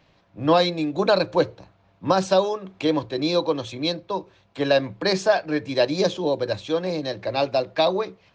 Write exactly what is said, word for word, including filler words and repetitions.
No hay ninguna respuesta, más aún que hemos tenido conocimiento que la empresa retiraría sus operaciones en el canal de Alcagüe